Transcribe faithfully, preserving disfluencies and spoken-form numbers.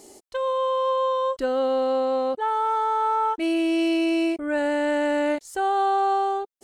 do, do, la, mi, re, sol.